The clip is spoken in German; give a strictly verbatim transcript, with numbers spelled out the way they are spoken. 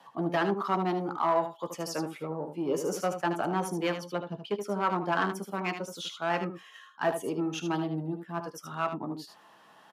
Und dann kommen auch Prozesse im Flow, wie es ist was ganz anderes, ein leeres Blatt Papier zu haben und da anzufangen, etwas zu schreiben, als eben schon mal eine Menükarte zu haben und